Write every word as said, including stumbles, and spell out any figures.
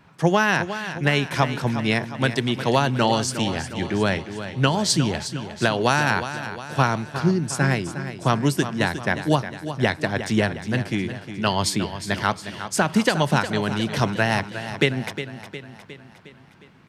เพราะว่าในคำคำนี้มันจะมีคำว่า nausea อยู่ด้วย nausea แปลว่าความคลื่นไส้ความรู้สึกอยากจะอ้วกอยากจะอาเจียนนั่นคือ nausea นะครับศัพท์ที่จะมาฝากในวันนี้คำแรกเป็น